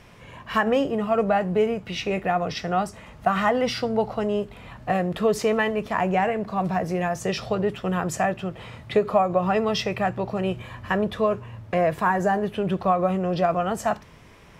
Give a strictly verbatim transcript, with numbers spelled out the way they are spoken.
همه اینها رو باید برید پیش یک روانشناس و حلشون بکنید. توصیه من اینه که اگر امکان پذیر هستش خودتون همسرتون توی کارگاه های ما شرکت بکنید، همینطور فرزندتون تو کارگاه نوجوانان ثبت